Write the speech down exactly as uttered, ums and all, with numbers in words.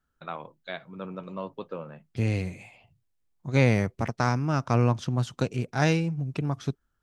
Tahu kayak bener-bener nol putul nih. Oke. Oke, pertama kalau langsung masuk ke A I mungkin maksud